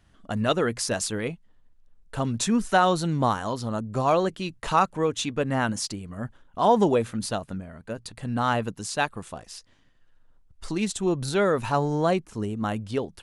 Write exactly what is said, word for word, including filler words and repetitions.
Another accessory: come two thousand miles on a garlicky, cockroachy banana steamer all the way from South America to connive at the sacrifice. Please to observe how lightly my guilt